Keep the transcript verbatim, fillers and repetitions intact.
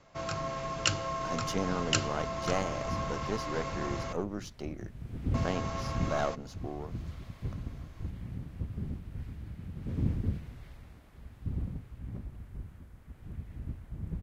I generally like jazz, but this record is oversteered. Thanks, Loudenspoor.